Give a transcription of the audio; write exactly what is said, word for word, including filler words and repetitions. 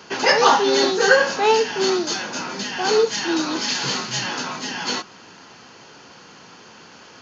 Let me see.